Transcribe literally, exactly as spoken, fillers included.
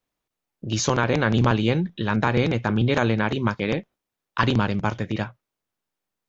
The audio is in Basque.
Gizonaren, animalien, landareen eta mineralen arimak ere arimaren parte dira.